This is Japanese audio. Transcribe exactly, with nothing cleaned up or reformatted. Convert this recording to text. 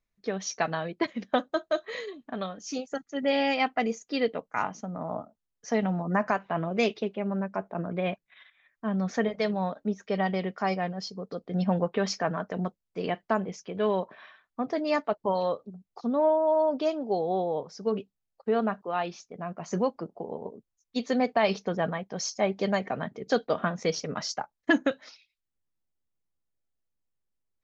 教師かなみたいな。あの、新卒でやっぱりスキルとか、その、そういうのもなかったので、経験もなかったので、あの、それでも見つけられる海外の仕事って日本語教師かなって思ってやったんですけど、本当にやっぱこう、この言語をすごいこよなく愛して、なんかすごくこう、突き詰めたい人じゃないとしちゃいけないかなってちょっと反省しました。